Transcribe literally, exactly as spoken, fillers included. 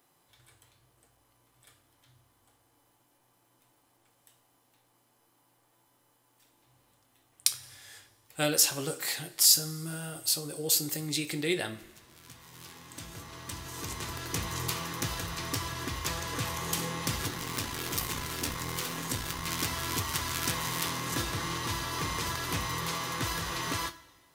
Uh, let's have a look at some, uh, some of the awesome things you can do then.